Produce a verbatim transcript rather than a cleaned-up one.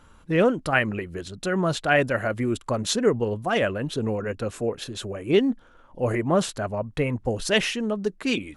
The untimely visitor must either have used considerable violence in order to force his way in, or he must have obtained possession of the key.